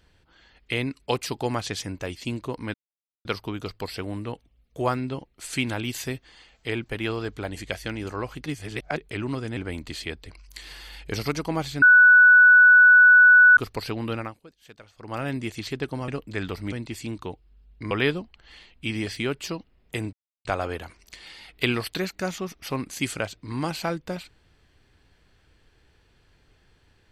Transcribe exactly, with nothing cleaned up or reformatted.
en ocho coma sesenta y cinco metros cúbicos por segundo cuando finalice el periodo de planificación hidrológica, el uno de enero del veintisiete. Esos ocho coma sesenta y cinco por segundo en Aranjuez se transformarán en diecisiete coma cero del dos mil veinticinco en Toledo y dieciocho en Talavera. En los tres casos son cifras más altas